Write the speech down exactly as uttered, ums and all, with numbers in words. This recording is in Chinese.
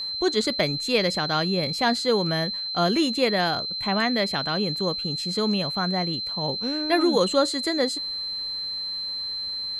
不只是本届的小导演，像是我们呃历届的台湾的小导演作品，其实我们有放在里头。嗯、那如果说是真的是